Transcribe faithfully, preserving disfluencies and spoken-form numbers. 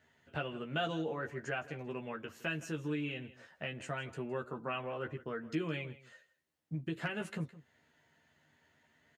pedal to the metal, or if you're drafting a little more defensively and and trying to work around what other people are doing, be kind of comp